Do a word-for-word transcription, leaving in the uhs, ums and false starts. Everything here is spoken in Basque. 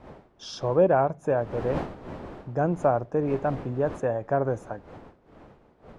Sobera hartzeak ere gantza arterietan pilatzea ekar dezake.